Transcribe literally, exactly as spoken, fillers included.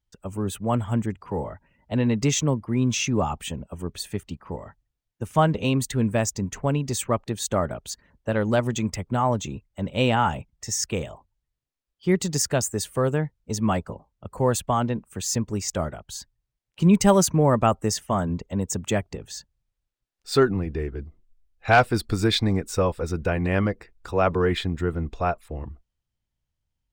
of Rs one hundred crore and an additional green shoe option of Rs fifty crore. The fund aims to invest in twenty disruptive startups that are leveraging technology and A I to scale. Here to discuss this further is Michael, a correspondent for Simply Startups. Can you tell us more about this fund and its objectives? Certainly, David. H A F is positioning itself as a dynamic, collaboration-driven platform.